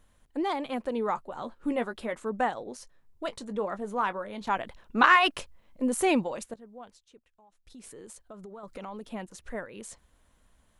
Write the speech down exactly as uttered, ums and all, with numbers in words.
And then Anthony Rockwell, who never cared for bells, went to the door of his library and shouted, "Mike!" in the same voice that had once chipped off pieces of the welkin on the Kansas prairies.